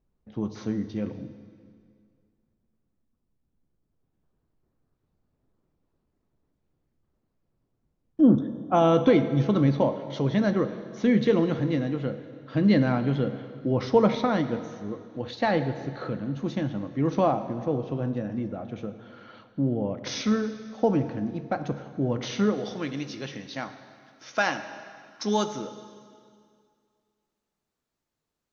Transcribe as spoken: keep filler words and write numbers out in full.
做词语接龙。嗯，呃，对，你说的没错。首先呢，就是词语接龙就很简单，就是很简单啊，就是我说了上一个词，我下一个词可能出现什么？比如说啊，比如说我说个很简单的例子啊，就是我吃后面可能一般就我吃，我后面给你几个选项，饭、桌子、